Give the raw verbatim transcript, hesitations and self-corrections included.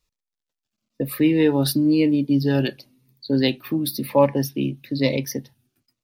The freeway was nearly deserted, so they cruised effortlessly to their exit.